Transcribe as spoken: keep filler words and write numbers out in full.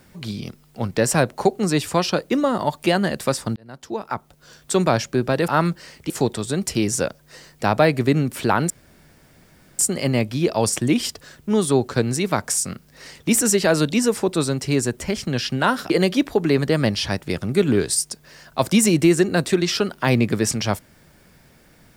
Und deshalb gucken sich Forscher immer auch gerne etwas von der Natur ab. Zum Beispiel bei der Arm die Photosynthese. Dabei gewinnen Pflanzen Energie aus Licht, nur so können sie wachsen. Ließe sich also diese Photosynthese technisch nach, die Energieprobleme der Menschheit wären gelöst. Auf diese Idee sind natürlich schon einige Wissenschaftler